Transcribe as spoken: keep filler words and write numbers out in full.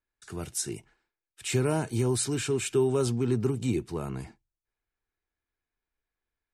Скворцы. Вчера я услышал, что у вас были другие планы.